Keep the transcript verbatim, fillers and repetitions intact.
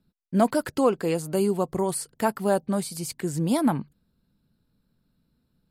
Но как только я задаю вопрос «как вы относитесь к изменам?»,